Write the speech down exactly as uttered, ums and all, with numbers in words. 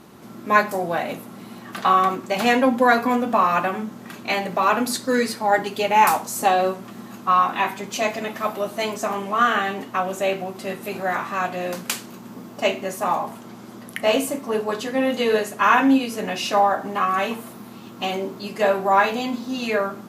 microwave. Um, the handle broke on the bottom, and the bottom screw's hard to get out. So uh, after checking a couple of things online, I was able to figure out how to take this off. Basically, what you're going to do is, I'm using a sharp knife, and you go right in here